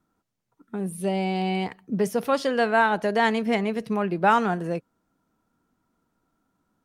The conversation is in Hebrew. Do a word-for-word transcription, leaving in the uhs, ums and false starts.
אז בסופו של דבר, אתה יודע, אני ואתמול דיברנו על זה.